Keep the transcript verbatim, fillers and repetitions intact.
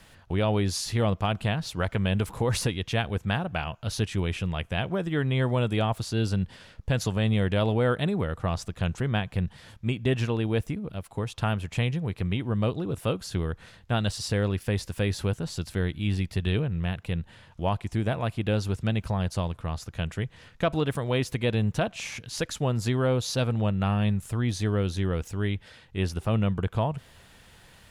We always, here on the podcast, recommend, of course, that you chat with Matt about a situation like that. Whether you're near one of the offices in Pennsylvania or Delaware or anywhere across the country, Matt can meet digitally with you. Of course, times are changing. We can meet remotely with folks who are not necessarily face-to-face with us. It's very easy to do, and Matt can walk you through that like he does with many clients all across the country. A couple of different ways to get in touch. six one zero, seven one nine, three zero zero three is the phone number to call.